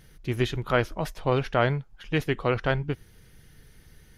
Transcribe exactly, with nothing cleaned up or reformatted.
die sich im Kreis Ostholstein, Schleswig-Holstein befinden.